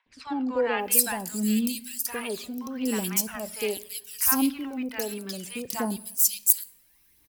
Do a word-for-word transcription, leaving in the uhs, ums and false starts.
समफोरा दैबाज्रुमनि गाहायथिं बोहैलांनाय फारसे थाम किल'मिटारनि मोनसे जान्थाइ